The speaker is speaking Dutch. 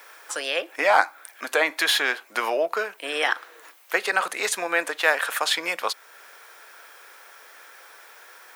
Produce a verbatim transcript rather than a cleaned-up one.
Atelier? Ja, meteen tussen de wolken. Ja. Weet je nog het eerste moment dat jij gefascineerd was?